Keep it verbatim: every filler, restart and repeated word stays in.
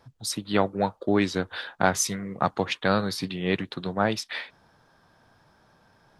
conseguir alguma coisa assim, apostando esse dinheiro e tudo mais.